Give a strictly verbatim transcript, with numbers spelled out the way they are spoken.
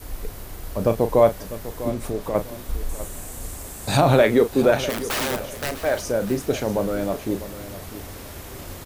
adatokat, infókat, a legjobb tudásom. Aztán persze, biztosan van olyan, aki